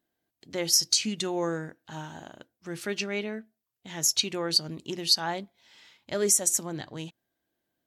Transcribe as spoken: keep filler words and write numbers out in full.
there's a two-door uh, refrigerator. It has two doors on either side. At least that's the one that we